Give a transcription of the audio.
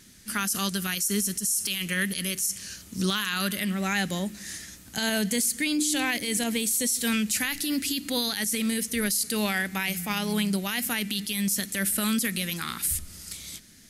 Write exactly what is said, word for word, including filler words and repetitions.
across all devices. It's a standard, and it's loud and reliable. Uh, this screenshot is of a system tracking people as they move through a store by following the Wi-Fi beacons that their phones are giving off.